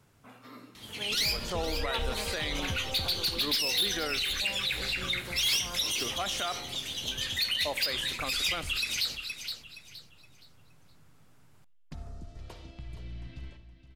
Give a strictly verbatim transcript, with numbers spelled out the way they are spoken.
were told by the same group of leaders to hush up or face the consequences.